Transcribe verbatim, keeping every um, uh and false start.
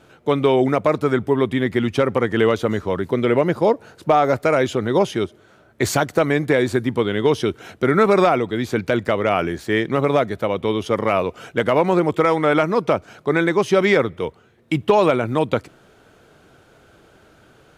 cuando una parte del pueblo tiene que luchar para que le vaya mejor. Y cuando le va mejor, va a gastar a esos negocios. Exactamente a ese tipo de negocios. Pero no es verdad lo que dice el tal Cabrales, ¿eh? No es verdad que estaba todo cerrado. Le acabamos de mostrar una de las notas con el negocio abierto. Y todas las notas...